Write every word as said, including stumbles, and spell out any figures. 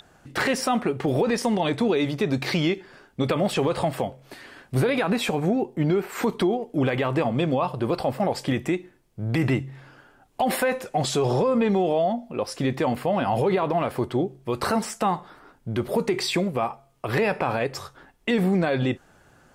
Très simple pour redescendre dans les tours et éviter de crier, notamment sur votre enfant. Vous allez garder sur vous une photo ou la garder en mémoire de votre enfant lorsqu'il était bébé. En fait, en se remémorant lorsqu'il était enfant et en regardant la photo, votre instinct de protection va réapparaître et vous n'allez